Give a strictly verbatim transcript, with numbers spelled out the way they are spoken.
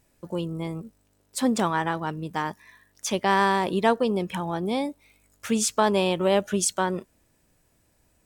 하고 있는 손정아라고 합니다. 제가 일하고 있는 병원은 브리즈번의 로얄 브리즈번